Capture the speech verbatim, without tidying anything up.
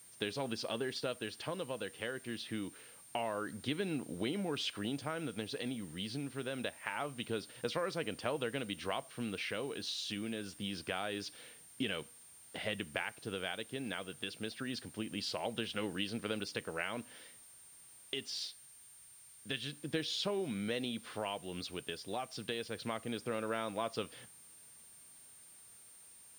there's all this other stuff. There's a ton of other characters who are given way more screen time than there's any reason for them to have, because as far as I can tell, they're going to be dropped from the show as soon as these guys, you know, head back to the Vatican. Now that this mystery is completely solved, there's no reason for them to stick around. It's there's just, there's so many problems with this. Lots of Deus Ex Machinas thrown around, lots of